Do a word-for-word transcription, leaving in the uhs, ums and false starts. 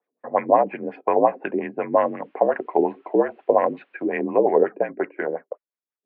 homogeneous velocities among particles corresponds to a lower temperature.